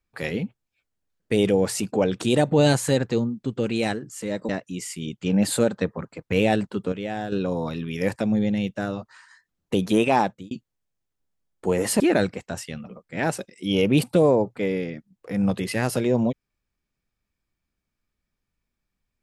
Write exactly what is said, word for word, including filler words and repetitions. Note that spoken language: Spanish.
Ok. Pero si cualquiera puede hacerte un tutorial, sea como sea, y si tienes suerte porque pega el tutorial o el video está muy bien editado, te llega a ti, puede ser cualquiera el que está haciendo lo que hace. Y he visto que en noticias ha salido mucho